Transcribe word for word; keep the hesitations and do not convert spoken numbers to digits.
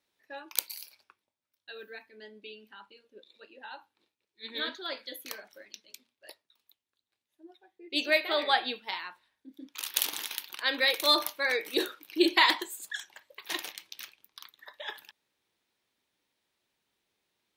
I would recommend being happy with what you have. Mm-hmm. Not to like diss you up or anything, but some of our food be grateful better. What you have. I'm grateful for U P S.